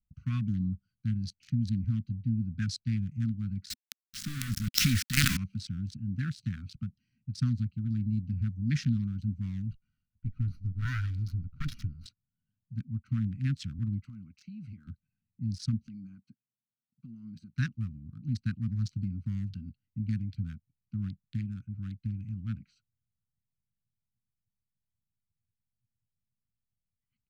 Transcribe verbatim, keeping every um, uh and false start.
problem that is choosing how to do the best data analytics for the chief data officers and their staffs, but it sounds like you really need to have the mission owners involved because the whys and the questions that we're trying to answer, what are we trying to achieve here, is something that belongs at that level, or at least that level has to be involved in, in getting to that, the right data and right data analytics.